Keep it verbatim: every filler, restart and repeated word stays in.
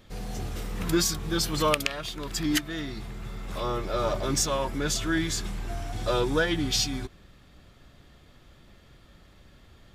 This this was on national T V on uh, Unsolved Mysteries. A lady, she